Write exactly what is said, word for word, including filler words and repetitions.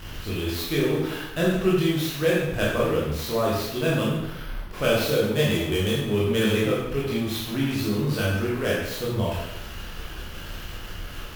to his skill and produced red pepper and sliced lemon, where so many women would merely have produced reasons and regrets for not